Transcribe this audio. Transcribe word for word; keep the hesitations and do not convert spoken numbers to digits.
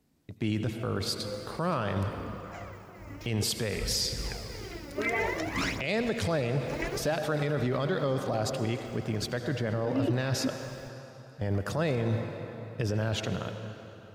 be the first crime in space. Anne McClain sat for an interview under oath last week with the Inspector General of NASA. Anne McClain is an astronaut.